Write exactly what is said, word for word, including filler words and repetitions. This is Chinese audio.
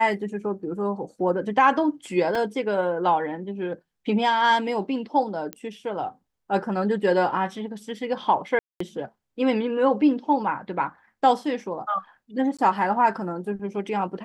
就是说比如说活的，就大家都觉得这个老人就是平平安安没有病痛的去世了，呃，可能就觉得啊这是个这是一个好事，其实因为没没有病痛嘛，对吧？到岁数了，但是小孩的话可能就是说这样不太